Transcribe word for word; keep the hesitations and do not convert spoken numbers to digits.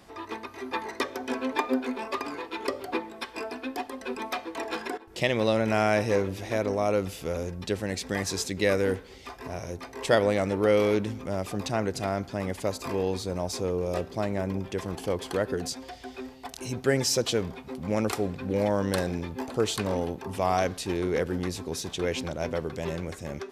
Kenny Malone and I have had a lot of uh, different experiences together, uh, traveling on the road uh, from time to time, playing at festivals and also uh, playing on different folks' records. He brings such a wonderful, warm and personal vibe to every musical situation that I've ever been in with him.